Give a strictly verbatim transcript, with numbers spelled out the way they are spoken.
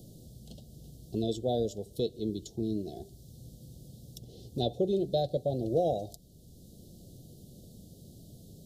And those wires will fit in between there. Now putting it back up on the wall,